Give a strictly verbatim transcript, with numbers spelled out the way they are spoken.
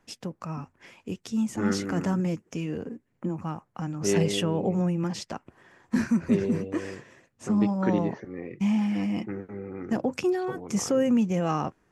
人か、駅員うさんしかダん。メっていうのが、あの、最初え思いました。ー、えー、びっくりでそすね。う。ねえ。で、うん、沖縄っそうてそういう意なんや。味では、